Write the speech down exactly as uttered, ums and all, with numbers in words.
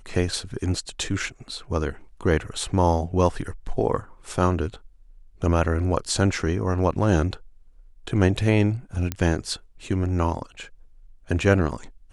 case of institutions, whether great or small, wealthy or poor, founded, no matter in what century or in what land, to maintain and advance human knowledge, and generally